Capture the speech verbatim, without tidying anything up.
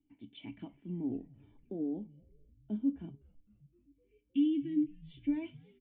to check up for more, or a hookup. Even stress